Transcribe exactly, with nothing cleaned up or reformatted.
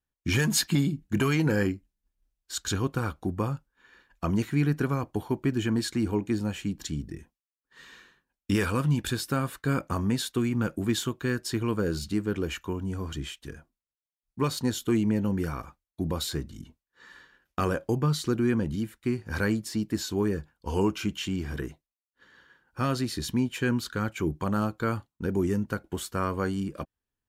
Ženský, kdo jinej? Skřehotá Kuba a mě chvíli trvá pochopit, že myslí holky z naší třídy. Je hlavní přestávka a my stojíme u vysoké cihlové zdi vedle školního hřiště. Vlastně stojím jenom já, Kuba sedí. Ale oba sledujeme dívky hrající ty svoje holčičí hry. Hází si s míčem, skáčou panáka nebo jen tak postávají a